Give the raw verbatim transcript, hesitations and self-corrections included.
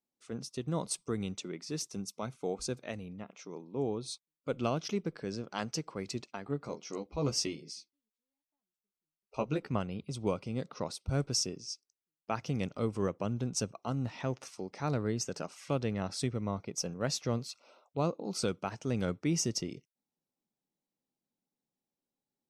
difference did not spring into existence by force of any natural laws, but largely because of antiquated agricultural policies. Public money is working at cross purposes, backing an overabundance of unhealthful calories that are flooding our supermarkets and restaurants, while also battling obesity.